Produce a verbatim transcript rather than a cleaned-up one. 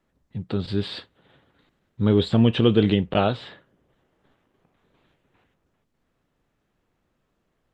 Entonces, me gustan mucho los del Game Pass.